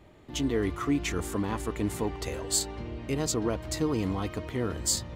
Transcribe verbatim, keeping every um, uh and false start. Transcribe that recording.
legendary creature from African folktales. It has a reptilian-like appearance,